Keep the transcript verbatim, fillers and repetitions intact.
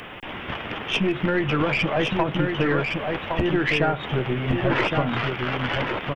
She is married to Russian ice hockey player Peter Shastovy.